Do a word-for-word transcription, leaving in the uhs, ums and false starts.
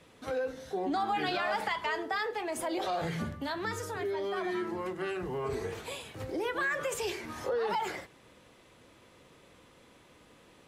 No, bueno, y ahora hasta cantante me salió. Ay. Nada más eso me faltaba. Ay, volver, volver. Levántese. Oye. A ver.